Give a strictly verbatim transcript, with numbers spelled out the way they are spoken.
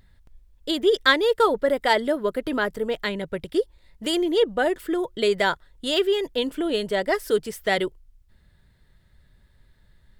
ఇది అనేక ఉపరకాల్లో ఒకటి మాత్రమే అయినప్పటికీ, దీనిని బర్డ్ ఫ్లూ లేదా ఏవియన్ ఇన్ఫ్లుఎంజాగా సూచిస్తారు.